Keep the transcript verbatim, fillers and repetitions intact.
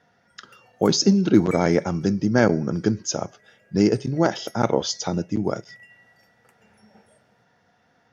Oes unrhyw rai am fynd i mewn yn gyntaf neu ydy'n well aros tan y diwedd?